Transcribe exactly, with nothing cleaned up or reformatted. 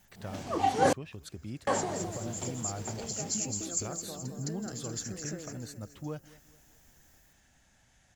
Naturschutzgebiet auf einem ehemaligen Übungsplatz und nun soll es mit Hilfe eines Natur